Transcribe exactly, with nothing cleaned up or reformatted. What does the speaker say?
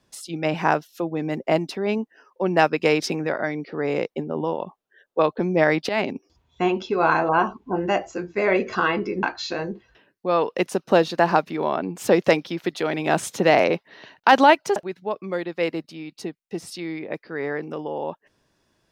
you may have for women entering or navigating their own career in the law. Welcome, Mary Jane. Thank you, Isla, and that's a very kind introduction. Well, it's a pleasure to have you on, so thank you for joining us today. I'd like to start with what motivated you to pursue a career in the law.